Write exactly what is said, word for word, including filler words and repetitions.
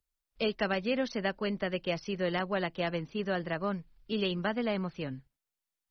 El caballero se da cuenta de que ha sido el agua la que ha vencido al dragón, y le invade la emoción.